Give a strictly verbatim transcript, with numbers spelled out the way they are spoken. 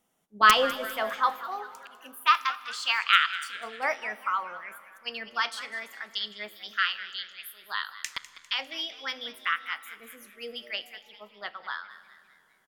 Why is this so helpful? You can set up the Share app to alert your followers when your blood sugars are dangerously high or dangerously low. Everyone needs backup, so this is really great for people who live alone.